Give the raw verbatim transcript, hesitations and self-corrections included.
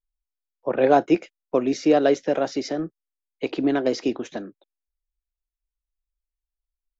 Horregatik, polizia laster hasi zen ekimena gaizki ikusten.